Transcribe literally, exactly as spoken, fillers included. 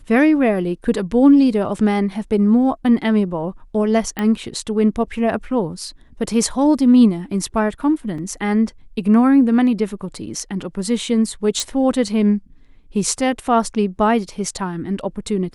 Very rarely could a born leader of men have been more unamiable or less anxious to win popular applause, but his whole demeanour inspired confidence and, ignoring the many difficulties and oppositions which thwarted him, he steadfastly bided his time and opportunity.